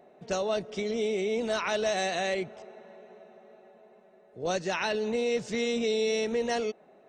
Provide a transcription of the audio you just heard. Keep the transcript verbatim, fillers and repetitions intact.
متوكلين عليك واجعلني فيه من